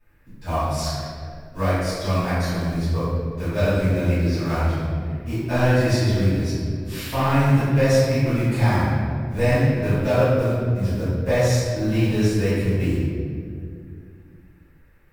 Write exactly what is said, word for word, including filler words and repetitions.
task, writes John Maxwell in his book, Developing the Leaders Around You. He urges his readers, find the best people you can, then develop them into the best leaders they can be.